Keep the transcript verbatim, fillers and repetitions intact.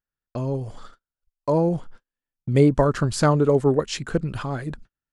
Oh, oh, May Bartram sounded over what she couldn't hide.